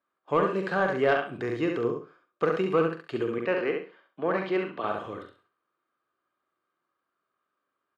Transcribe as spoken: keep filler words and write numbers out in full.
ᱦᱚᱲ ᱞᱮᱠᱷᱟ ᱨᱮᱭᱟᱜ ᱫᱟᱹᱨᱭᱟᱹ ᱫᱚ ᱯᱨᱚᱛᱤ ᱵᱚᱨᱜ ᱠᱤᱞᱳᱢᱤᱴᱟᱨ ᱨᱮ ᱢᱚᱬᱮ ᱜᱮᱞ ᱵᱟᱨ ᱦᱚᱲ।